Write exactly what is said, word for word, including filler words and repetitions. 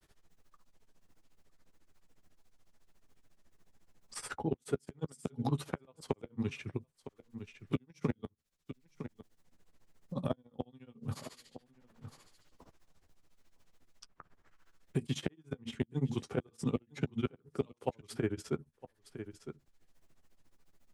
Scorsese'nin mesela Goodfellas var, en meşhur. En meşhur. Duymuş muydun? Duymuş muydun? Aynen onun yönü. Peki şey izlemiş miydin? Goodfellas'ın Ölüm Kodu Godfather serisi. serisi.